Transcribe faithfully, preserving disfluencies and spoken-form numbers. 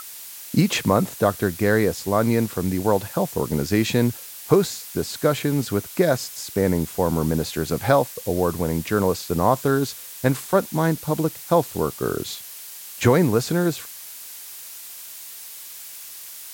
Each month, Doctor Gary Aslanyan from the World Health Organization hosts discussions with guests spanning former ministers of health, award-winning journalists and authors, and frontline public health workers. Join listeners